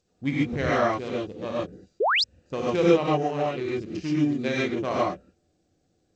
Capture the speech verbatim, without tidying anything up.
we compare ourselves to others. So tip number one is to choose negative targets.